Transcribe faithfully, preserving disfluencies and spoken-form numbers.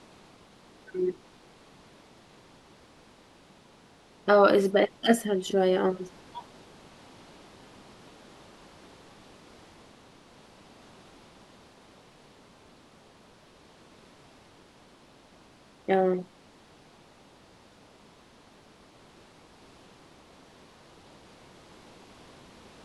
اه، إذا بقت اسهل شوية. اه. اه.